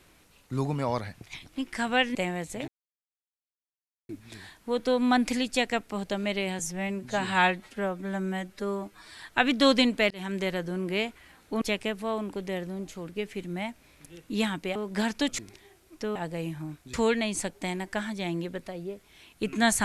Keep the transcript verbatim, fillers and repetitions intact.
लोगों में और है? नहीं, खबर देते हैं वैसे। वो तो मंथली चेकअप होता। मेरे हस्बैंड का हार्ट प्रॉब्लम है, तो अभी दो दिन पहले हम देहरादून गए, उन चेकअप हुआ, उनको देहरादून छोड़ के फिर मैं यहाँ पे घर तो तो आ गई हूँ। छोड़ नहीं सकते हैं ना, कहाँ जाएंगे बताइए, इतना